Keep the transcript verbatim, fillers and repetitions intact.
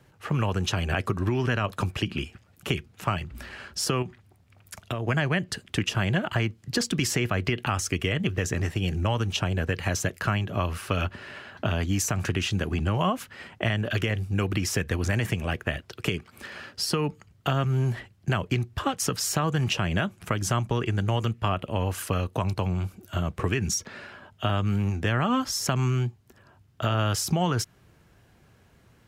from northern China. I could rule that out completely. Okay, fine. So uh, when I went to China, I just to be safe, I did ask again if there's anything in northern China that has that kind of uh, uh, Yisang tradition that we know of. And again, nobody said there was anything like that. Okay, so um, now in parts of southern China, for example, in the northern part of uh, Guangdong uh, province, um, there are some uh, smaller